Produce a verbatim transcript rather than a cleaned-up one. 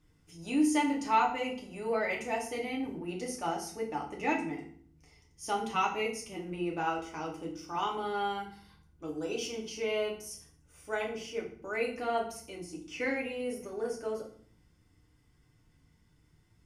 You send a topic you are interested in, we discuss without the judgment. Some topics can be about childhood trauma, relationships, friendship breakups, insecurities, the list goes